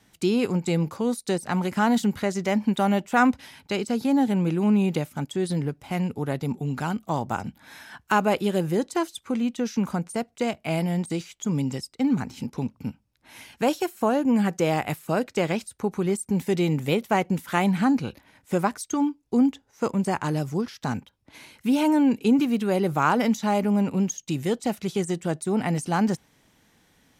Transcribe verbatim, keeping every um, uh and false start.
und dem Kurs des amerikanischen Präsidenten Donald Trump, der Italienerin Meloni, der Französin Le Pen oder dem Ungarn Orban. Aber ihre wirtschaftspolitischen Konzepte ähneln sich zumindest in manchen Punkten. Welche Folgen hat der Erfolg der Rechtspopulisten für den weltweiten freien Handel, für Wachstum und für unser aller Wohlstand? Wie hängen individuelle Wahlentscheidungen und die wirtschaftliche Situation eines Landes